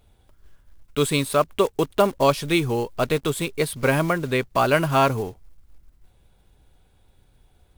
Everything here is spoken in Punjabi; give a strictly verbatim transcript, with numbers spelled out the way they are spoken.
ਤੁਸੀਂ ਸਭ ਤੋਂ ਉੱਤਮ ਔਸ਼ਧੀ ਹੋ ਅਤੇ ਤੁਸੀਂ ਇਸ ਬ੍ਰਹਿਮੰਡ ਦੇ ਪਾਲਣਹਾਰ ਹੋ।